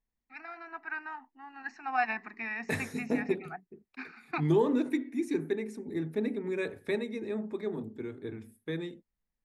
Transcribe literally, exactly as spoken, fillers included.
No, no, no, pero no, no, no, eso no vale porque es ficticio ese animal. No, no es ficticio. El Fennec es, un- el Fennec es muy raro. Fennekin es un Pokémon, pero el Fennec.